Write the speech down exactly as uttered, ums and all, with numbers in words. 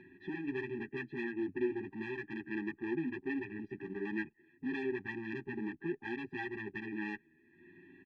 சுருங்கி வருகின்ற பேச்சாளர்கள் பிரிவுகளுக்கு ஆயிரக்கணக்கான மக்களோடு இந்த குழந்தைகள் வசித்து வந்துள்ளனர். நூறாவது பார்வையிட பொதுமக்கள் அரசு ஆதரவு தலைவர்